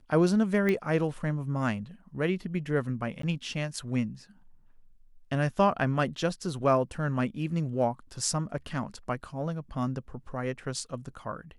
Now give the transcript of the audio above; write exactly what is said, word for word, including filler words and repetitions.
I was in a very idle frame of mind, ready to be driven by any chance wind, and I thought I might just as well turn my evening walk to some account by calling upon the proprietress of the card.